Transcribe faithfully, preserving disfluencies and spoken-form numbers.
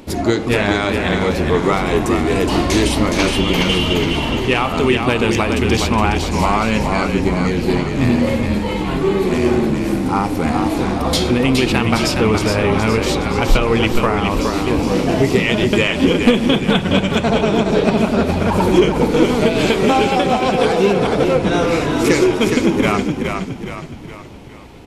It's good. Yeah, yeah, and it was a variety. We had traditional African music. Yeah, after we played those like traditional modern African music and, and Afro. And the English ambassador was there, you know, which I felt really proud. We can edit that. Get up, get up, get up.